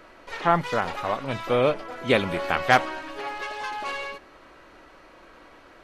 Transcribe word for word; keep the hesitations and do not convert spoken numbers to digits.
ท่ามกลางภาวะเงินเฟ้ออย่าลืมติดตามครับ